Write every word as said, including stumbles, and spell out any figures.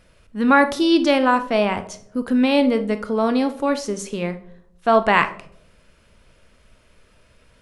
The Marquis de Lafayette, who commanded the colonial forces here, fell back.